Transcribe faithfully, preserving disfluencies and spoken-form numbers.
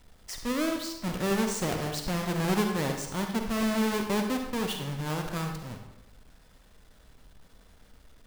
Explorers and early settlers found a native race occupying nearly every portion of our continent.